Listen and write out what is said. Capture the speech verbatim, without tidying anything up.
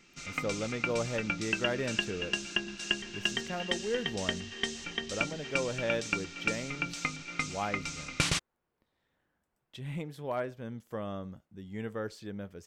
And so let me go ahead and dig right into it. This is kind of a weird one, but I'm going to go ahead with James Wiseman. James Wiseman from the University of Memphis.